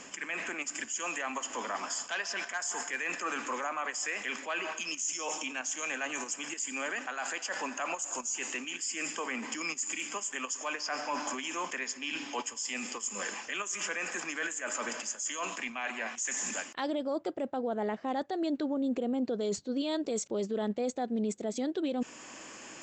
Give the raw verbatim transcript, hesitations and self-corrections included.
incremento en inscripción de ambos programas. Tal es el caso que dentro del programa A B C, el cual inició y nació en el año dos mil diecinueve, a la fecha contamos con siete mil ciento veintiuno inscritos, de los cuales han concluido tres mil ochocientos nueve, en los diferentes niveles de alfabetización primaria y secundaria. Agregó que Prepa Guadalajara también tuvo un incremento de estudiantes, pues durante esta administración tuvieron